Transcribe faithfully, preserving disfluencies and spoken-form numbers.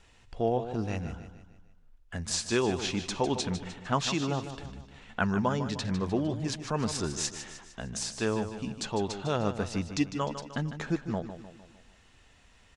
Poor Helena. And still she told him how she loved him, and reminded him of all his promises, and still he told her that he did not and could not.